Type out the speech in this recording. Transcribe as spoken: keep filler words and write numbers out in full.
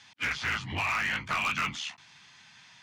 This is my intelligence.